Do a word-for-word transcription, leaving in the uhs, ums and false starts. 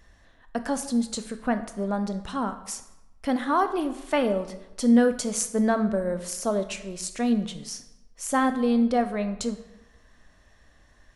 accustomed to frequent the London parks, can hardly have failed to notice the number of solitary strangers, sadly endeavouring to